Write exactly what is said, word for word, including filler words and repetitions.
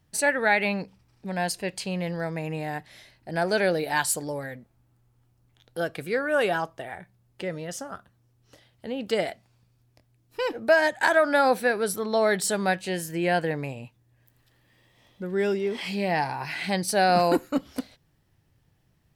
I started writing when I was fifteen in Romania, and I literally asked the Lord, look, if you're really out there, give me a song. And he did. But I don't know if it was the Lord so much as the other me. The real you? Yeah. And so